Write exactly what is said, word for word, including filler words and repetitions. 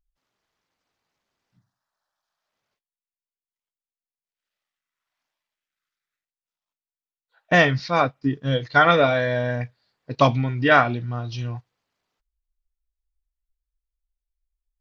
Eh, infatti, eh, il Canada è, è top mondiale, immagino.